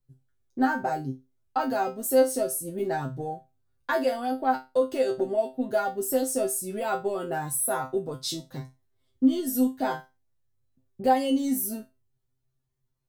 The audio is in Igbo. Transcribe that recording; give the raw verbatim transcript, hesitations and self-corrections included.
N'abalị, ọ ga-abụ Celsius iri na abụọ. A ga-enwekwa oke okpomọkụ ga-abụ Celsius iri abụọ na asaa ụbọchị ụka. N'izu ụka ganye n'izu